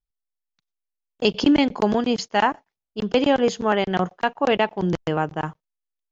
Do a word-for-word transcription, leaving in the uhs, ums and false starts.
Ekimen Komunista inperialismoaren aurkako erakunde bat da.